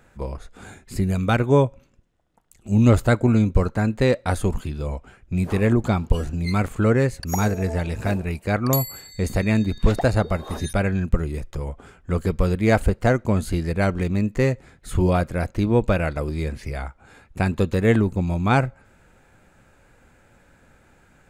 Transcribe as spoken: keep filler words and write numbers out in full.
Sin embargo, un obstáculo importante ha surgido. Ni Terelu Campos ni Mar Flores, madres de Alejandra y Carlos, estarían dispuestas a participar en el proyecto, lo que podría afectar considerablemente su atractivo para la audiencia. Tanto Terelu como Mar